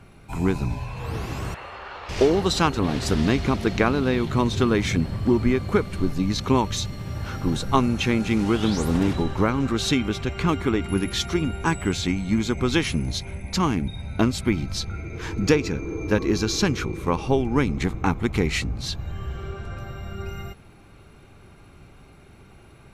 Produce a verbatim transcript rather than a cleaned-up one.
rhythm. All the satellites that make up the Galileo constellation will be equipped with these clocks, whose unchanging rhythm will enable ground receivers to calculate with extreme accuracy user positions, time and speeds, data that is essential for a whole range of applications.